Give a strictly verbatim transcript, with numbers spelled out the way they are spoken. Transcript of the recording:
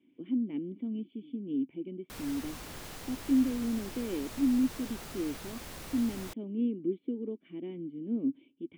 한 남성의 시신이 발견됐습니다. 박싱데이는 어제 팬미스 비치에서 한 남성이 물속으로 가라앉은 후 이